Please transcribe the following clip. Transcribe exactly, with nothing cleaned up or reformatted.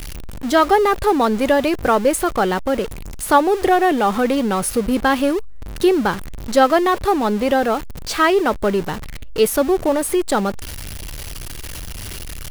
ଜଗନ୍ନାଥ ମନ୍ଦିରରେ ପ୍ରବେଶ କଲା ପରେ ସମୁଦ୍ରର ଲହଡ଼ି ନ ଶୁଭିବା ହେଉ କିମ୍ବା ଜଗନ୍ନାଥ ମନ୍ଦିରର ଛାଇ ନ ପଡ଼ିବା, ଏସବୁ କୌଣସି ଚମତ୍କାର